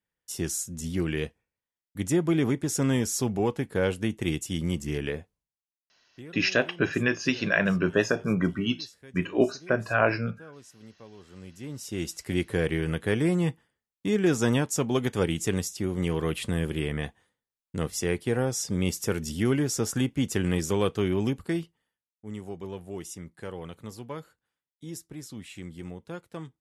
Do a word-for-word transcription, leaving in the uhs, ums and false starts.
Сис Дьюли, где были выписаны субботы каждой третьей недели. Die Stadt befindet sich in einem bewässerten Gebiet mit Obstplantagen. В неположенный день сесть к викарию на колени или заняться благотворительностью в неурочное время. Но всякий раз мистер Дьюли со слепительной золотой улыбкой, у него было восемь коронок на зубах, и с присущим ему тактом